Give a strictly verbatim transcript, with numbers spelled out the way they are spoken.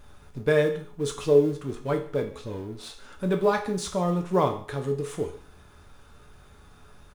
The bed was clothed with white bedclothes, and a black and scarlet rug covered the foot.